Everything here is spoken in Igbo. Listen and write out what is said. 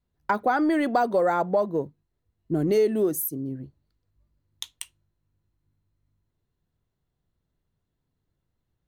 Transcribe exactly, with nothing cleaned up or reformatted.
Akwa mmiri gbagọrọ agbagọ nọ n'elu osimiri.